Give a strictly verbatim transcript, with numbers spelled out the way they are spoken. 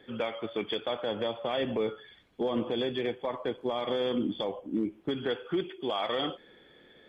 dacă societatea vrea să aibă o înțelegere foarte clară sau cât de cât clară